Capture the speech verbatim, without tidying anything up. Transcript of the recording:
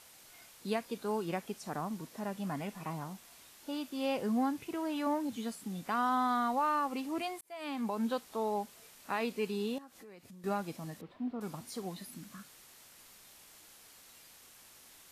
이 학기도 일 학기처럼 무탈하기만을 바라요. 헤이디의 응원 필요해용 해주셨습니다. 와, 우리 효린쌤 먼저 또 아이들이 학교에 등교하기 전에 또 청소를 마치고 오셨습니다.